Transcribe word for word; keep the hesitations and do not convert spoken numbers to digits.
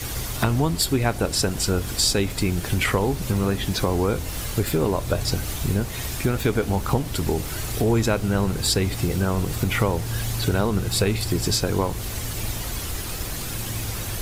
And once we have that sense of safety and control in relation to our work, we feel a lot better. You know, if you want to feel a bit more comfortable, always add an element of safety and an element of control. So an element of safety is to say, well,